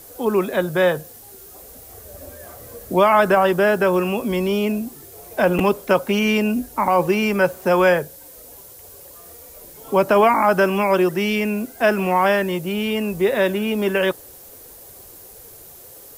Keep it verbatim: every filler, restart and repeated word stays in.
أولو الألباب، وعد عباده المؤمنين المتقين عظيم الثواب، وتوعد المعرضين المعاندين بأليم العقاب.